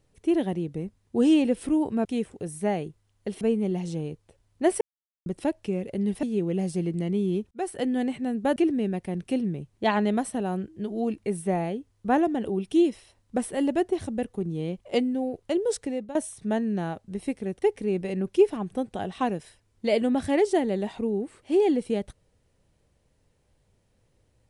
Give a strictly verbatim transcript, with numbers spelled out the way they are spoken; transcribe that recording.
كتير غريبة، وهي الفروق ما كيف وإزاي بين اللهجات. ناس بتفكر إنه الفية واللهجة اللبنانية بس إنه نحن نبدل كلمة مكان كلمة، يعني مثلا نقول إزاي بلا ما نقول كيف. بس اللي بدي أخبركن إياه إنه المشكلة بس منا بفكرة فكرة بإنه كيف عم تنطق الحرف، لأنه مخارجها للحروف هي اللي فيها